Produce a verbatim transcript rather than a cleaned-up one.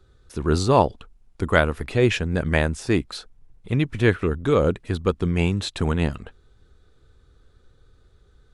The result, the gratification that man seeks. Any particular good is but the means to an end.